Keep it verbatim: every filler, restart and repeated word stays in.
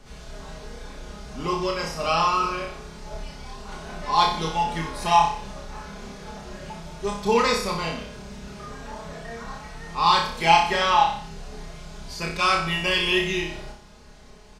लोगों ने सराहा है। आज लोगों की उत्साह जो थोड़े समय में आज क्या क्या सरकार निर्णय लेगी